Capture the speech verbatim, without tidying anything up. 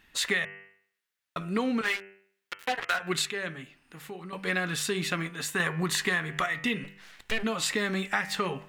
scare. Um, normally, that would scare me. The thought of not being able to see something that's there would scare me, but it didn't. It did not scare me at all.